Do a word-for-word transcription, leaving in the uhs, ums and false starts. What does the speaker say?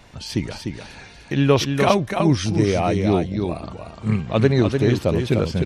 Siga, siga. Los, Los caucus de Iowa. Mm. ¿Ha tenido usted esta noche la sensación